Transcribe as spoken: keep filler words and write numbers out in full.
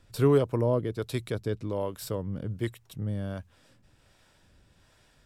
tror jag på laget. Jag tycker att det är ett lag som är byggt med